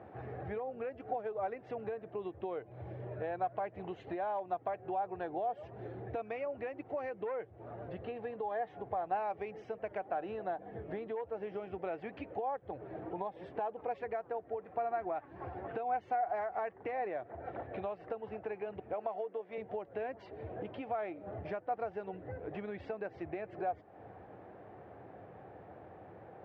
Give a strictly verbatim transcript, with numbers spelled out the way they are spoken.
virou um grande corredor, além de ser um grande produtor é, na parte industrial, na parte do agronegócio, também é um grande corredor de quem vem do oeste do Paraná, vem de Santa Catarina, vem de outras regiões do Brasil e que cortam o nosso estado para chegar até o Porto de Paranaguá. Então essa artéria que nós estamos entregando é uma rodovia importante e que vai, já está trazendo diminuição de acidentes graças